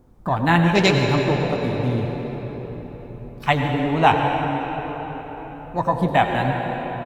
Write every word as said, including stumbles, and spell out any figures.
ก่อนหน้านี้ก็ยังเห็นทำตัวปกติดีใครจะรู้ล่ะว่าเขาคิดแบบนั้น